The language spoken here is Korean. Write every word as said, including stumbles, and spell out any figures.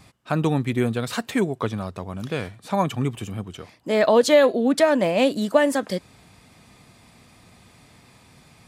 한동훈 비대위원장은 사퇴 요구까지 나왔다고 하는데 상황 정리부터 좀 해보죠. 네, 어제 오전에 이관섭 대